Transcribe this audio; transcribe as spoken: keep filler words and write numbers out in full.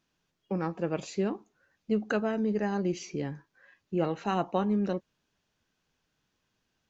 Una altra versió diu que va emigrar a Lícia i el fa epònim del poble.